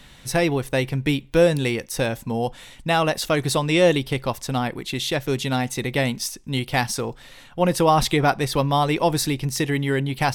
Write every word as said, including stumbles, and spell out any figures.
table if they can beat Burnley at Turf Moor. Now let's focus on the early kickoff tonight, which is Sheffield United against Newcastle. I wanted to ask you about this one, Marley. Obviously, considering you're a Newcastle